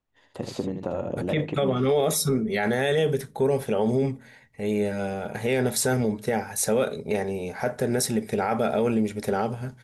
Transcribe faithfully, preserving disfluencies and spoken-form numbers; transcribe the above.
تحس ان انت لا أكيد طبعا. كأني. هو أصلا يعني هي لعبة الكرة في العموم، هي هي نفسها ممتعة، سواء يعني حتى الناس اللي بتلعبها أو اللي مش بتلعبها.